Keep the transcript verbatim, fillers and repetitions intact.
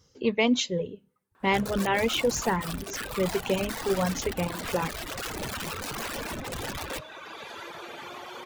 Eventually, man will nourish your sands, where the game will once again flood.